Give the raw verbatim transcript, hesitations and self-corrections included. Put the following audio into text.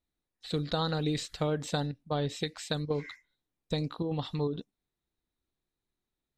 Sultan Ali's third son by Sikh Sambhog, Tengku Mahmud.